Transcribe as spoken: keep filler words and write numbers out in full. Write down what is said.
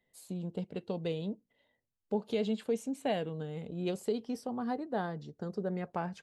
se interpretou bem, porque a gente foi sincero, né? E eu sei que isso é uma raridade, tanto da minha parte